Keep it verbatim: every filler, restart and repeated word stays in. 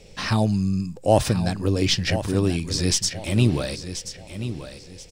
how often how that relationship often really that exists relationship anyway. Exists anyway.